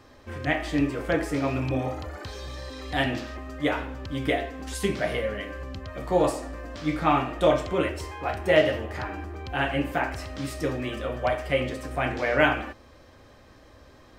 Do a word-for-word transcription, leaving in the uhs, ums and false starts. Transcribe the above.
connections, you're focusing on them more, and yeah, you get super hearing. Of course, you can't dodge bullets like Daredevil can. Uh, in fact, you still need a white cane just to find a way around.